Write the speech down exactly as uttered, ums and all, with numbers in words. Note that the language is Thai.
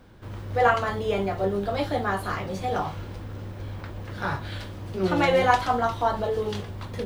เวลามาเรียนเนี่ยบอลลูนก็ไม่เคยมาสายไม่ใช่หรอค่ะทำไมเวลาทำละครบอลลูนถึง